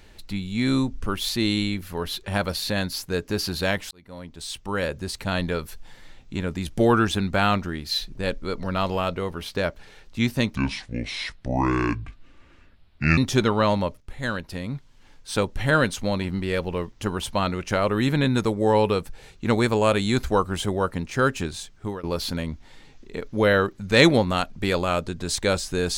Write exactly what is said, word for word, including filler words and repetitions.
Do you perceive or have a sense that this is actually going to spread, this kind of, you know, these borders and boundaries that, that we're not allowed to overstep? Do you think this will spread into the realm of parenting, so parents won't even be able to, to respond to a child, or even into the world of, you know, we have a lot of youth workers who work in churches who are listening, where they will not be allowed to discuss this